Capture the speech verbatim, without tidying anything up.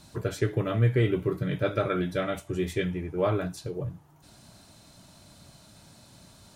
aportació econòmica i l'oportunitat de realitzar una exposició individual l'any següent.